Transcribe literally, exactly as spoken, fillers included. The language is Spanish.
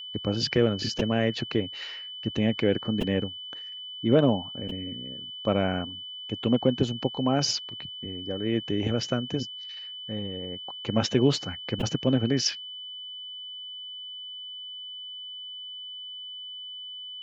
Lo que pasa es que, bueno, el sistema ha hecho que, que tenga que ver con dinero. Y bueno, eh, para que tú me cuentes un poco más, porque eh, ya hablé- te dije bastantes, eh, ¿qué más te gusta? ¿Qué más te pone feliz?